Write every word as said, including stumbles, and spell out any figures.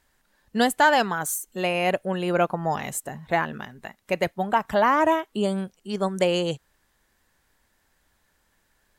No está de más leer un libro como este, realmente, que te ponga clara y, en, y donde